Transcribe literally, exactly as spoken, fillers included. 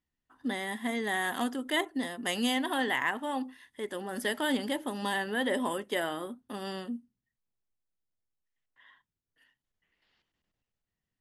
nè hay là AutoCAD nè, bạn nghe nó hơi lạ phải không? Thì tụi mình sẽ có những cái phần mềm đó để hỗ trợ. Ừ.